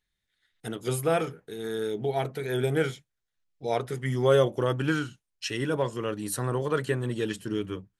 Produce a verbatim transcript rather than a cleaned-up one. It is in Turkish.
Yani kızlar e, bu artık evlenir, bu artık bir yuvaya kurabilir şeyiyle bakıyorlardı. İnsanlar o kadar kendini geliştiriyordu.